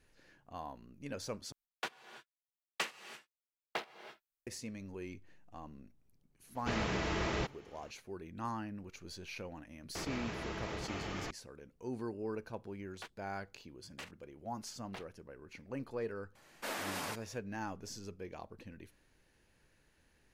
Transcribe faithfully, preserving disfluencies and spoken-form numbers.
um, you know, some, some seemingly um, finally with Lodge forty-nine, which was his show on A M C for a couple seasons. He started in Overlord a couple years back. He was in Everybody Wants Some, directed by Richard Linklater. And as I said, now this is a big opportunity.